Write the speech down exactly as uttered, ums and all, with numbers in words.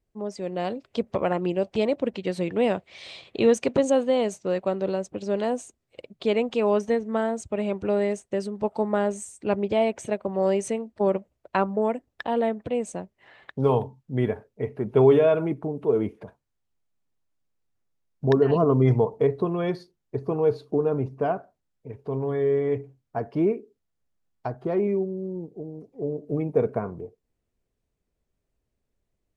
emocional que para mí no tiene porque yo soy nueva. ¿Y vos qué pensás de esto? De cuando las personas eh, quieren que vos des más, por ejemplo, des, des un poco más la milla extra, como dicen, por amor a la empresa. No, mira, este, te voy a dar mi punto de vista. Volvemos a Dale. lo mismo. Esto no es, esto no es una amistad. Esto no es. Aquí, aquí hay un, un, un- un intercambio.